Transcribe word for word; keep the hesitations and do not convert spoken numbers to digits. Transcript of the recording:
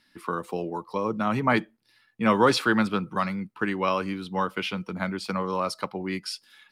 for a full workload. Now he might, you know, Royce Freeman's been running pretty well. He was more efficient than Henderson over the last couple of weeks.